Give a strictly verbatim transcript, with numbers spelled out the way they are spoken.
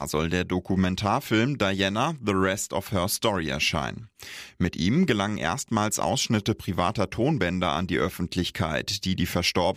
soll der Dokumentarfilm Diana, The Rest of Her Story erscheinen. Mit ihm gelangen erstmals Ausschnitte privater Tonbänder an die Öffentlichkeit, die die verstorbene